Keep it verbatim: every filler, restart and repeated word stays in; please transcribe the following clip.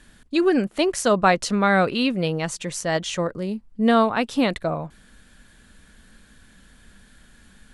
You wouldn't think so by tomorrow evening, Esther said shortly. No, I can't go.